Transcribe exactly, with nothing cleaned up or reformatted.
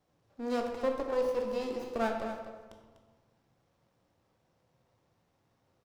Нет, кто такой Сергей Истратов?